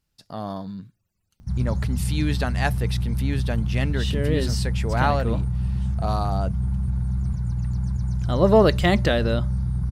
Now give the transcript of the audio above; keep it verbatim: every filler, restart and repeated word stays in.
um, you know, confused on ethics, confused on gender, sure confused is. on sexuality. Cool. Uh, I love all the cacti though.